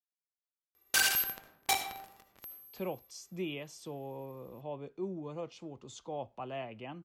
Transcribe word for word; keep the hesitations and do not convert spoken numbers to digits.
Trots det så har vi oerhört svårt att skapa lägen.